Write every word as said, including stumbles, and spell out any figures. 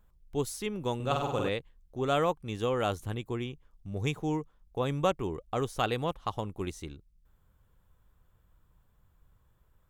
পশ্চিম গংগাসকলে কোলাৰক নিজৰ ৰাজধানী কৰি মহীশূৰ, কইম্বাটুৰ আৰু চালেমত শাসন কৰিছিল।